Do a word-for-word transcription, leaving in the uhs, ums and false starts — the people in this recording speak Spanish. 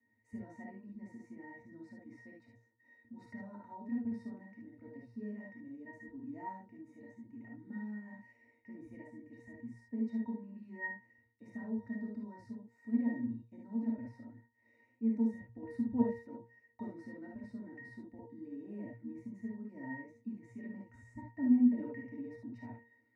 se basara en mis necesidades no satisfechas. Buscaba a otra persona que me protegiera, que me diera seguridad, que me hiciera sentir amada, que me hiciera sentir satisfecha con mi vida. Estaba buscando todo eso fuera de mí, en otra persona. Y entonces, por supuesto, conocí a una persona que supo leer mis inseguridades y decirme exactamente lo que quería escuchar.